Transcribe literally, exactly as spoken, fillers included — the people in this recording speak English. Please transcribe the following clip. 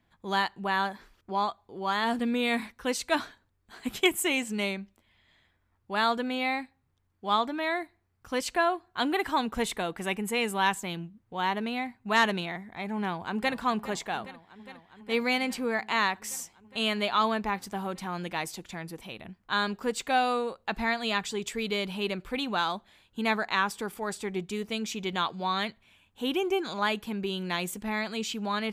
La- Wa- Wa- Wladimir Klitschko. I can't say his name. Waldemir, Waldemir Klitschko? I'm going to call him Klitschko because I can say his last name. Wladimir? Wladimir. I don't know. I'm going to call him Klitschko. They ran into her ex, and they all went back to the hotel, and the guys took turns with Hayden. Um, Klitschko apparently actually treated Hayden pretty well. He never asked or forced her to do things she did not want. Hayden didn't like him being nice, apparently. She wanted